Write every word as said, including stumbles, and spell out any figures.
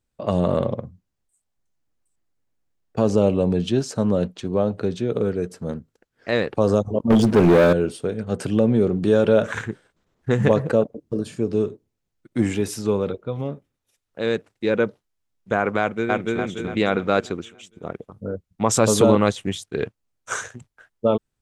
Aa, pazarlamacı, sanatçı, bankacı, öğretmen. Evet. Pazarlamacıdır ya Ersoy. Hatırlamıyorum. Bir ara bakkal çalışıyordu ücretsiz olarak ama Evet, bir ara berberde de mi çalışıyordu? Bir yerde daha çalışmıştı galiba. evet. Masaj Pazar, salonu açmıştı.